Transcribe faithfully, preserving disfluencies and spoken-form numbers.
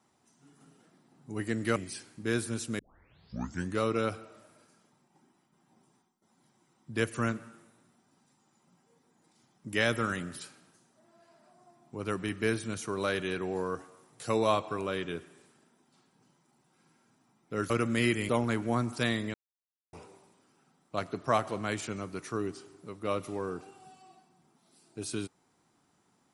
We can go to business meetings. We can go to different gatherings, whether it be business related or co-op related. There's go to meetings, only one thing, like the proclamation of the truth of God's Word. This is